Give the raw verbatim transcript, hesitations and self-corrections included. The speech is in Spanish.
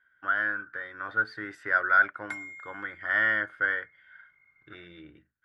mente, y no sé si, si hablar con, con mi jefe y